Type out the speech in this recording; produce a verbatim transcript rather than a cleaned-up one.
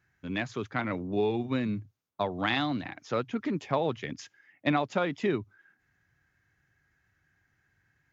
The nest was kind of woven around that. So it took intelligence. And I'll tell you too,